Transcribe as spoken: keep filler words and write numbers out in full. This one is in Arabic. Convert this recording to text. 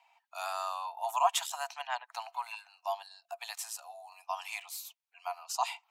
اوفرواتش اخذت منها نقدر نقول نظام الابيليتيز او نظام الهيروز بالمعنى صح.